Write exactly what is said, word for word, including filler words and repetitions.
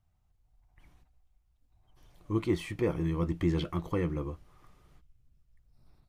Ok, super, il doit y avoir des paysages incroyables là-bas.